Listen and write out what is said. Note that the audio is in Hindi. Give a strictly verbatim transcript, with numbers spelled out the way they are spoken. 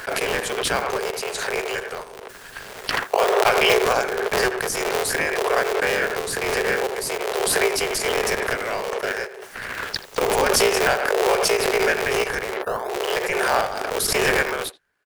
अकेले चुपचाप वही चीज खरीद लेता हूँ और अगली बार जब किसी दूसरे दुकान पे या दूसरी जगह वो किसी दूसरी चीज के लिए जिद कर रहा होता है तो वो चीज ना वो चीज भी मैं नहीं खरीदता हूँ, लेकिन हाँ उसकी जगह मैं